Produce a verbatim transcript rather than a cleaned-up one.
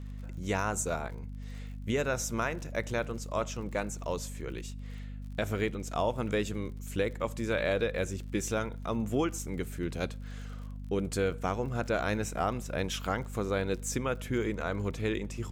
Ja sagen. Wie er das meint, erklärt uns Odd schon ganz ausführlich. Er verrät uns auch, an welchem Fleck auf dieser Erde er sich bislang am wohlsten gefühlt hat. Und äh, warum hat er eines Abends einen Schrank vor seine Zimmertür in einem Hotel in Tirol